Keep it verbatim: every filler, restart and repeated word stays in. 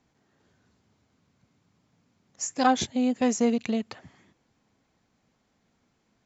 страшные игры за девять лет